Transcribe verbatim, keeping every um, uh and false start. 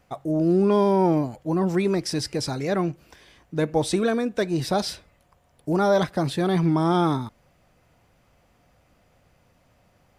uno, unos remixes que salieron de posiblemente quizás una de las canciones más